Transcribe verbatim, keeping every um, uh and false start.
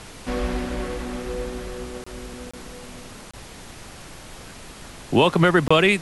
Welcome, everybody.